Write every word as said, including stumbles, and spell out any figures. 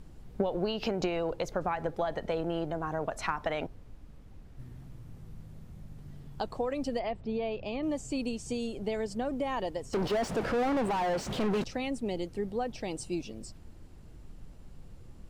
What we can do is provide the blood that they need no matter what's happening. According to the F D A and the C D C, there is no data that suggests the coronavirus can be transmitted through blood transfusions.